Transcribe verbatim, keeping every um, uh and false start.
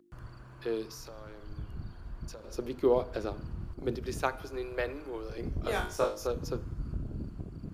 Øh, så, øhm, så, så vi gjorde, altså, men det blev sagt på sådan en mandemåde, ikke? Og ja. så, så, så